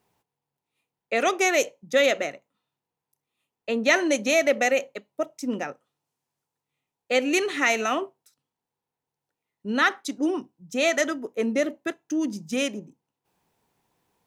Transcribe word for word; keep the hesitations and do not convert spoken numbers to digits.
e rogere joyeɓere e jalne jeeɗeɓere e pottingal Erling Haaland natti ɗum jeeɗiɗo e nder pettuuji jeeɗiɗi